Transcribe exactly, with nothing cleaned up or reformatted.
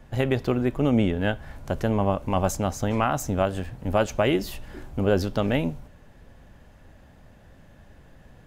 A reabertura da economia, né? Está tendo uma, uma vacinação em massa em vários, em vários países, no Brasil também.